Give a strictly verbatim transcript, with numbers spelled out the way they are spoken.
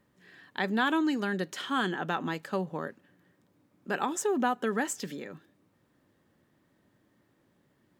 I've not only learned a ton about my cohort, but also about the rest of you.